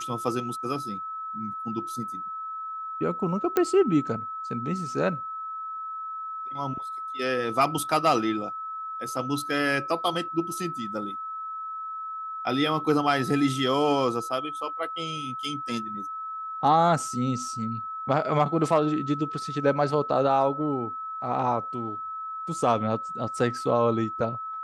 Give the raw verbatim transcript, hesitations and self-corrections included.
costuma fazer músicas assim, com duplo sentido. Pior que eu nunca percebi, cara. Sendo bem sincero. Tem uma música que é Vá Buscar Dalila. Essa música é totalmente duplo sentido ali. Ali é uma coisa mais religiosa, sabe? Só pra quem, quem entende mesmo. Ah, sim, sim. Mas, mas quando eu falo de, de duplo sentido, é mais voltado a algo... A, a tu, tu sabe, né? Auto sexual ali e tal.